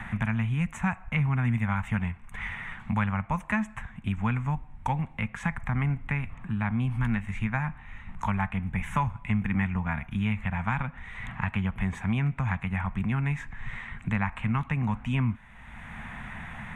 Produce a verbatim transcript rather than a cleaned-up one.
Temporales y esta es una de mis divagaciones. Vuelvo al podcast y vuelvo con exactamente la misma necesidad con la que empezó en primer lugar, y es grabar aquellos pensamientos, aquellas opiniones de las que no tengo tiempo